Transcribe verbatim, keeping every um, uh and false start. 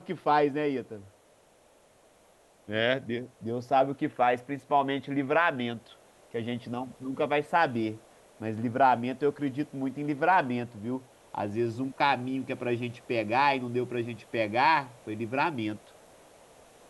o que faz, né, Ítalo? É, Deus sabe o que faz, principalmente livramento, que a gente não, nunca vai saber. Mas livramento, eu acredito muito em livramento, viu? Às vezes um caminho que é pra gente pegar e não deu pra gente pegar, foi livramento.